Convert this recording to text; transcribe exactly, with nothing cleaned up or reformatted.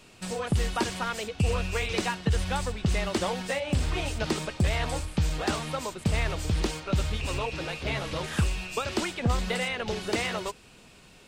Horses, by the time they hit fourth grade, they got the Discovery Channel, don't they? We ain't nothing but mammals. Well, some of us cannibals, but other people open like cantaloupes. But if we can hunt dead animals and antelope